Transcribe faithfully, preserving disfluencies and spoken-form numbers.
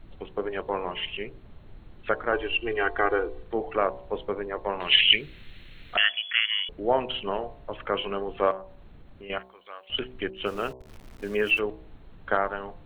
pozbawienia wolności. Za kradzież mienia karę dwóch lat pozbawienia wolności, a łączną oskarżonemu za niejako za wszystkie czyny wymierzył karę